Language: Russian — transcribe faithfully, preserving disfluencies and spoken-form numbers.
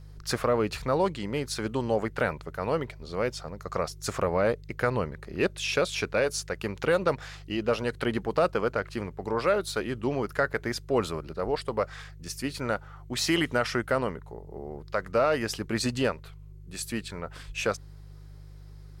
цифровые технологии имеется в виду новый тренд в экономике, называется она как раз цифровая экономика. И это сейчас считается таким трендом, и даже некоторые депутаты в это активно погружаются и думают, как это использовать для того, чтобы действительно усилить нашу экономику. Тогда, если президент действительно сейчас